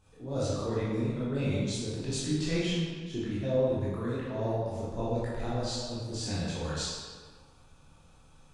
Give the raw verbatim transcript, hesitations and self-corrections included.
It was accordingly arranged that the disputation should be held in the great hall of the public palace of the senators.